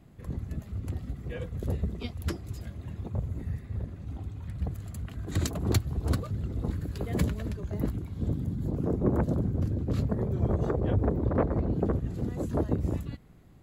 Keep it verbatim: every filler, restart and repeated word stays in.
Get it? Yeah. He doesn't want to go back. Yep. Have a nice life.